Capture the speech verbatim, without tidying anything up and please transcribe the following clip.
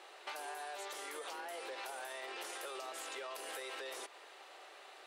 Past you hide behind, lost your faith in